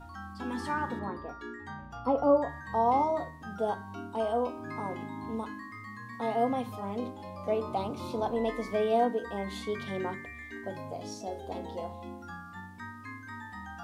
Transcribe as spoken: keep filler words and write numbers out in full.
So I'm gonna start out the blanket. I owe all the I owe um my I owe my friend great thanks. She let me make this video and she came up with this. So thank you.